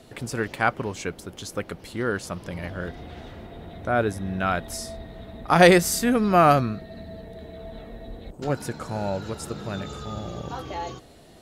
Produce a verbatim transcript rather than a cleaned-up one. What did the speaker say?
They're considered capital ships that just like appear or something, I heard. That is nuts. I assume, um... what's it called? What's the planet called? Okay.